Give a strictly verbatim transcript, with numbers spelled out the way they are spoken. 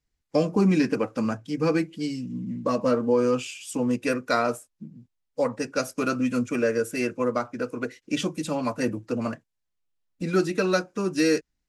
অঙ্কই মিলাতে পারতাম না কিভাবে কি। বাবার বয়স, শ্রমিকের কাজ, অর্ধেক কাজ করে দুইজন চলে গেছে, এরপরে বাকিটা করবে, এসব কিছু আমার মাথায় ঢুকতো না। মানে ইলজিক্যাল লাগতো যে